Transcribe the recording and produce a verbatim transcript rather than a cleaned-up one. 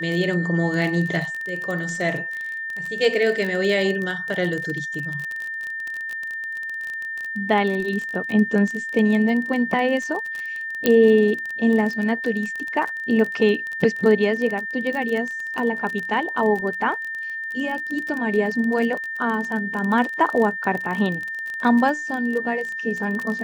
me dieron como ganitas de conocer. Así que creo que me voy a ir más para lo turístico. Dale, listo. Entonces, teniendo en cuenta eso, eh, en la zona turística, lo que pues podrías llegar, tú llegarías a la capital, a Bogotá, y de aquí tomarías un vuelo a Santa Marta o a Cartagena. Ambas son lugares que son, o sea,